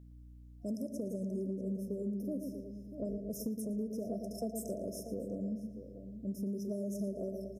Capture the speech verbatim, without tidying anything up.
Man hat ja sein Leben irgendwo im Griff und es funktioniert ja auch trotz der Essstörung. Und für mich war es halt auch